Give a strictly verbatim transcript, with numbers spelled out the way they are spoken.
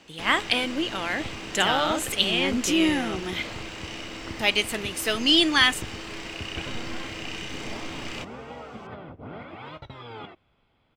Yeah, and we are Dolls, Dolls and Doom. Doom. So I did something so mean last...